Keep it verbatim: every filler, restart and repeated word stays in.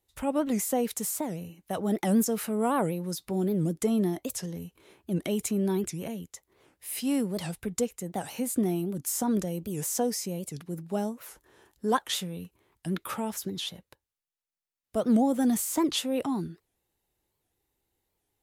Probably safe to say that when Enzo Ferrari was born in Modena, Italy, in eighteen ninety-eight, few would have predicted that his name would someday be associated with wealth, luxury, and craftsmanship. But more than a century on,